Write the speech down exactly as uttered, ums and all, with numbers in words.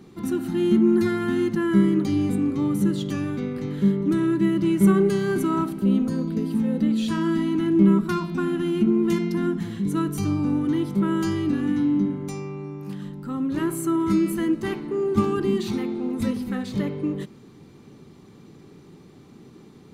Zufriedenheit, ein riesengroßes Stück. Möge die Sonne so oft wie möglich für dich scheinen, doch auch bei Regenwetter sollst du nicht weinen. Komm, lass uns entdecken, wo die Schnecken sich verstecken.